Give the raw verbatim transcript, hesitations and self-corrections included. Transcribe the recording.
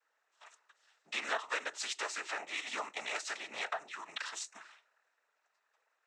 Demnach wendet sich das Evangelium in erster Linie an Judenchristen.